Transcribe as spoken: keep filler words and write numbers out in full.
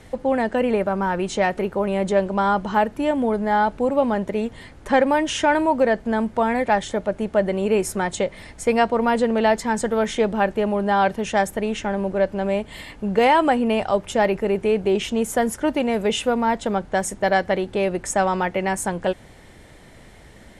પૂર્ણ કરી લેવામાં આવી છે। આ ત્રિકોણીય જંગમાં ભારતીય મૂળના પૂર્વ મંત્રી થર્મન ષણમુગરત્નમ પણ રાષ્ટ્રપતિ પદની રેસમાં છે। સિંગાપુરમાં જન્મેલા છાસઠ વર્ષીય ભારતીય મૂળના અર્થશાસ્ત્રી ષણમુગરત્નમે ગયા મહિને ઔપચારિક રીતે દેશની સંસ્કૃતિને વિશ્વમાં ચમકતા સિતારા તરીકે વિકસાવવા માટેના સંકલ્પ